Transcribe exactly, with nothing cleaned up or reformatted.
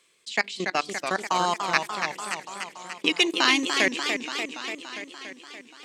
Instructions for all. You can find